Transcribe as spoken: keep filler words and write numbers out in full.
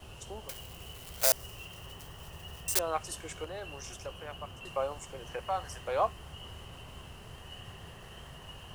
je trouve. Euh, c'est un artiste que je connais, moi juste la première partie par exemple je connaîtrais pas, mais c'est pas grave.